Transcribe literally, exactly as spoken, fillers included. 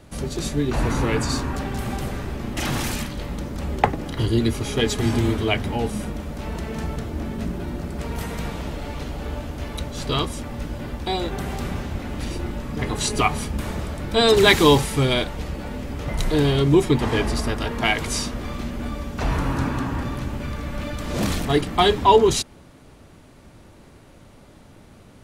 It just really frustrates. It really frustrates when you do it lack of stuff. Uh, lack of stuff. Uh, lack of uh, uh, movement abilities that I packed. Like, I'm almost